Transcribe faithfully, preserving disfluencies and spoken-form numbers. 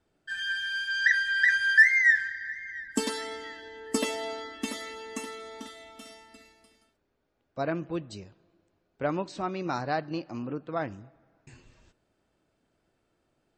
परम पूज्य प्रमुख स्वामी महाराजनी अमृतवाणी।